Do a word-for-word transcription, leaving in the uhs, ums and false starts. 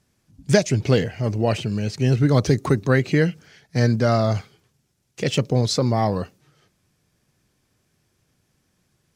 veteran player of the Washington Redskins. We're going to take a quick break here and uh, catch up on some of our